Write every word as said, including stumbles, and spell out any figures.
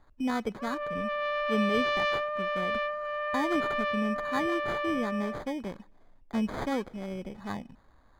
Neither Captain, the Moosup, did. I was put an entire tree on their shoulder, and so carried it home.